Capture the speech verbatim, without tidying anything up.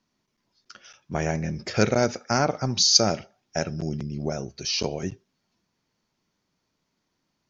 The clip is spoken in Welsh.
Mae angen cyrraedd ar amser er mwyn i ni weld y sioe.